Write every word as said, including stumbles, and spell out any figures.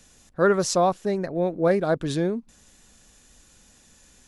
Heard of a soft thing that won't wait, I presume?